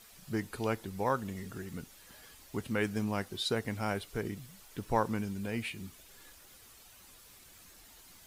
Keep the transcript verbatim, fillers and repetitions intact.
big collective bargaining agreement, which made them like the second highest paid department in the nation.